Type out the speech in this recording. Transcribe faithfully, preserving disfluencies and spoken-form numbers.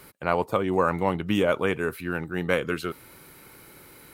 and I will tell you where I'm going to be at later if you're in Green Bay. There's a